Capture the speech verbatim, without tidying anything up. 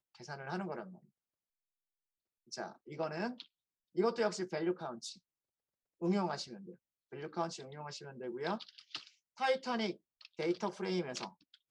계산을 하는 거란 말이에요. 자, 이거는 이것도 역시 value count 응용하시면 돼요. value count 응용하시면 되고요. 타이타닉 데이터 프레임에서